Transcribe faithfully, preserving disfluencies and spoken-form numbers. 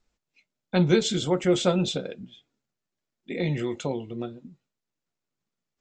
"And this is what your son said," the angel told the man.